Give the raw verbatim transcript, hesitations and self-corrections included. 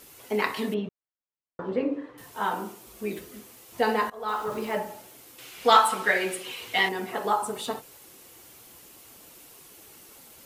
and that can be challenging. Um, we've done that a lot where we had lots of grades and um, had lots of shut